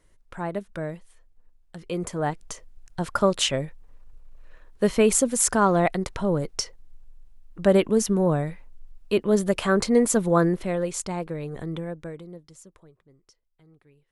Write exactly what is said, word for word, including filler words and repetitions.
pride of birth, of intellect, of culture, the face of a scholar and poet. But it was more. It was the countenance of one fairly staggering under a burden of disappointment and grief.